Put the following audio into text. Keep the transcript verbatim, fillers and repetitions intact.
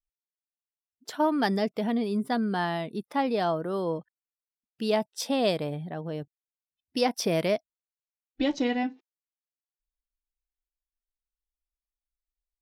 처음 만날 때 하는 인사말 이탈리아어로 piacere라고 해요. piacere. piacere.